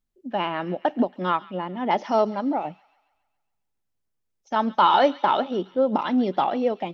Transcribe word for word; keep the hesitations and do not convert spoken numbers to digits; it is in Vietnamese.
và một ít bột ngọt là nó đã thơm lắm rồi. Xong tỏi, tỏi thì cứ bỏ nhiều tỏi vô càng